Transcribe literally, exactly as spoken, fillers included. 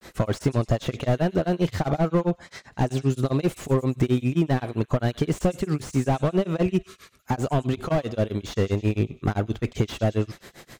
فارسی منتشر کردن دارن این خبر رو از روزنامه فروم دیلی نقل میکنن که این سایت روسی زبانه ولی از آمریکا اداره میشه، یعنی مربوط به کشور